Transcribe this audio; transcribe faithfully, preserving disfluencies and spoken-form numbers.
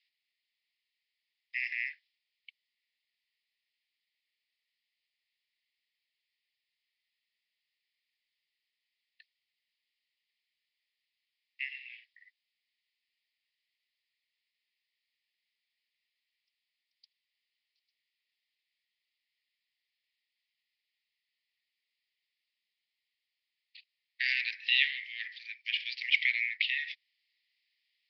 Uhum. Cara, e eu agora, por exemplo, minha esposa tá me esperando aqui.